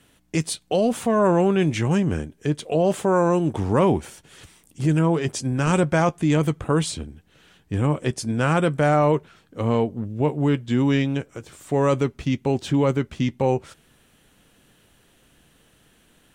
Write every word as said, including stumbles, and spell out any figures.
it's all for our own enjoyment. It's all for our own growth. You know, it's not about the other person. You know, it's not about uh, what we're doing for other people, to other people.